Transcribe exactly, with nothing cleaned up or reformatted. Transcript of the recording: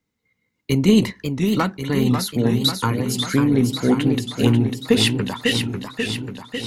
Indeed, Indeed, floodplain swarms are extremely important in fish production.